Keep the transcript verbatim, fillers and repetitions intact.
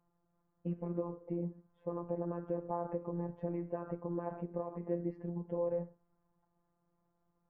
I prodotti sono per la maggior parte commercializzati con marchi propri del distributore.